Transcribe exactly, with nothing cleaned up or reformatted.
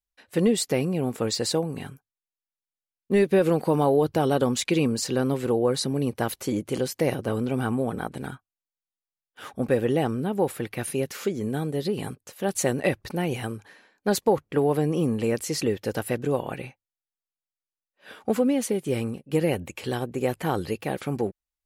för nu stänger hon för säsongen. Nu behöver hon komma åt alla de skrymslen och vrår som hon inte haft tid till att städa under de här månaderna. Hon behöver lämna våffelcaféet skinande rent för att sen öppna igen när sportloven inleds i slutet av februari. Hon får med sig ett gäng gräddkladdiga tallrikar från bordet